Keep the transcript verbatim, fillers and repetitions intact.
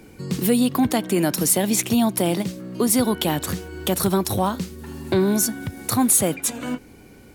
Veuillez contacter notre service clientèle au zéro quatre quatre-vingt-trois onze trente-sept.